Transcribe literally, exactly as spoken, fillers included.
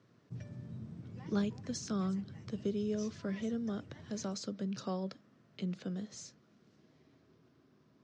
Like the song, the video for "Hit 'Em Up" has also been called "infamous".